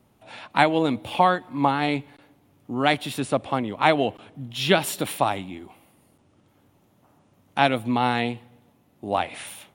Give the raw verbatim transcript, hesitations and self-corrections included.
I will impart my righteousness upon you. I will justify you out of my life.